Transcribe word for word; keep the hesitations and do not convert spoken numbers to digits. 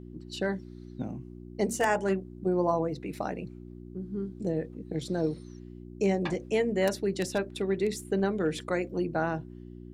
Sure. No. And sadly, we will always be fighting. Mm-hmm. There, there's no end in this. We just hope to reduce the numbers greatly by